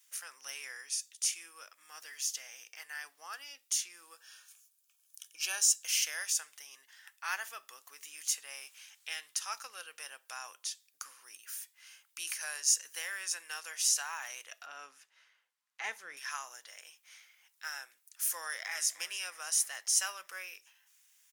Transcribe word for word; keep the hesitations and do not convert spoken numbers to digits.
different layers to Mother's Day, and I wanted to just share something out of a book with you today and talk a little bit about grief, because there is another side of every holiday. Um, for as many of us that celebrate,